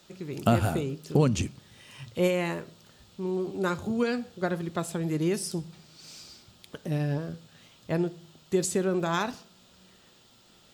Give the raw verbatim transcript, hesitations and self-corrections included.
que vem, Aham. Perfeito. Onde? É, na rua, agora vou lhe passar o endereço, é, é no terceiro andar,